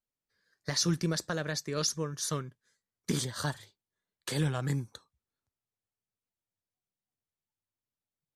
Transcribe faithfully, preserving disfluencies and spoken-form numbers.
Las últimas palabras de Osborn son "Dile a Harry que lo lamento".